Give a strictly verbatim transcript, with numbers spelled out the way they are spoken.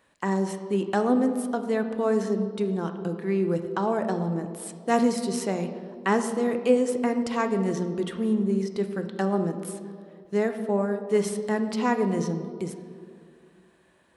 As the elements of their poison do not agree with our elements, that is to say, as there is antagonism between these different elements, therefore this antagonism is